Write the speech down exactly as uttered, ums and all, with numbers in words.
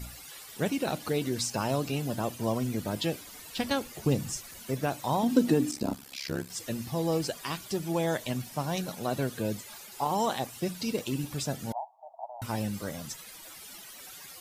Ready to upgrade your style game without blowing your budget? Check out Quince. They've got all the good stuff, shirts and polos, activewear, and fine leather goods, all at fifty to eighty percent more than other high-end brands.